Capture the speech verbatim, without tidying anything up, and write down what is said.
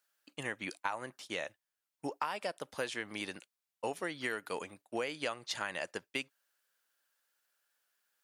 interview Alan Tien, who I got the pleasure of meeting over a year ago in Guiyang, China at the Big